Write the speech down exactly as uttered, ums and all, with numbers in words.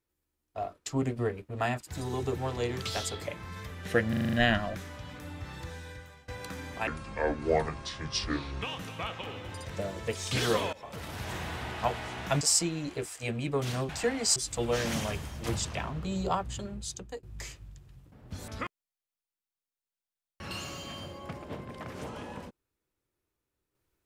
uh, to a degree. We might have to do a little bit more later. That's okay. For now, I, I want to teach him the, the hero part. I'll, I'm to see if the amiibo knows. Curious to learn like which down B options to pick.